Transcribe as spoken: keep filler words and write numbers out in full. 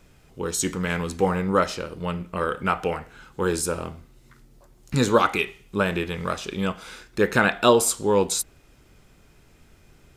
where Superman was born in Russia, one or not born, where his uh, his rocket landed in Russia. You know, they're kind of Elseworlds.